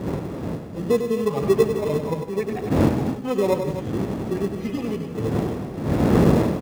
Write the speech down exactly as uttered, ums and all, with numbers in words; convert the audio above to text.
জবাব